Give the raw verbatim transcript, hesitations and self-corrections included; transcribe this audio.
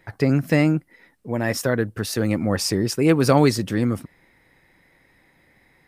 acting thing, when I started pursuing it more seriously, it was always a dream of